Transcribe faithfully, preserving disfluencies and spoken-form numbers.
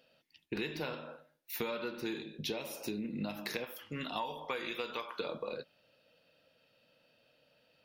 Ritter förderte Justin nach Kräften auch bei ihrer Doktorarbeit.